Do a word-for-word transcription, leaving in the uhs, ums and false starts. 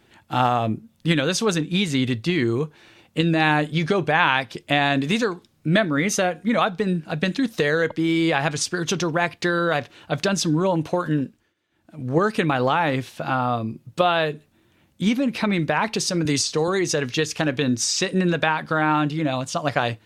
Um, you know, this wasn't easy to do in that you go back and these are memories that, you know, I've been, I've been through therapy. I have a spiritual director. I've, I've done some real important work in my life. Um, but even coming back to some of these stories that have just kind of been sitting in the background, you know, it's not like I